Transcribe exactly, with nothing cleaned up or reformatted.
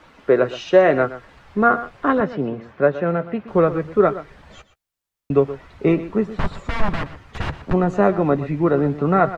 per la scena, ma alla sinistra c'è una piccola apertura e questo sfondo c'è una sagoma di figura dentro un arco.